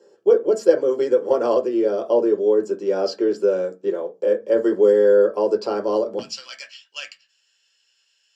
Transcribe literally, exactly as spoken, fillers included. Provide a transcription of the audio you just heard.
What, what's that movie that won all the uh, all the awards at the Oscars? The you know e- everywhere, all the time, all at once. Like